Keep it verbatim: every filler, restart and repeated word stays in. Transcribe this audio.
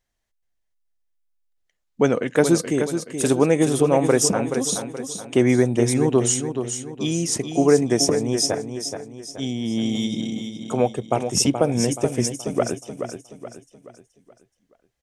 Bueno, el caso es que se supone que esos son hombres santos que viven desnudos y se cubren de ceniza y como que participan en este festival.